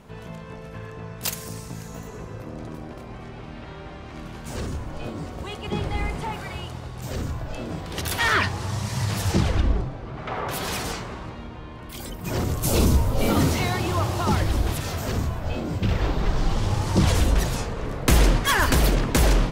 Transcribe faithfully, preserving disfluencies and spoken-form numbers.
Weakening their integrity. Ah! It'll tear you apart. Ah!